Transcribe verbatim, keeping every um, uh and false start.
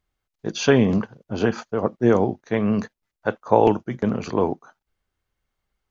It seemed as if the old king had called Beginner's Luck.